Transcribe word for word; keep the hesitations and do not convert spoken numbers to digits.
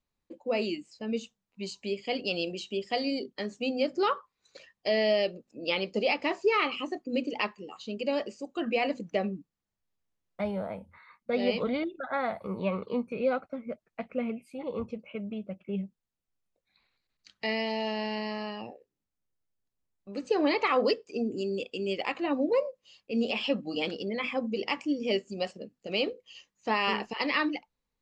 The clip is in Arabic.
كويس، فمش مش بيخلّي يعني مش بيخلّي الأنسولين يطلع آآ يعني بطريقة كافية على حسب كمية الأكل، عشان كده السُكّر بيعلى في الدم. ايوه ايوه. طيب فاهم؟ قولي لي بقى، يعني انت ايه اكتر اكله هيلسي انت بتحبي تاكليها؟ آآ بُصّي، هو أنا اتعوّدت إن إن إن الأكل عمومًا إني أحبّه، يعني إن أنا أحب الأكل الhealthy مثلًا تمام، ف مم. فأنا أعمل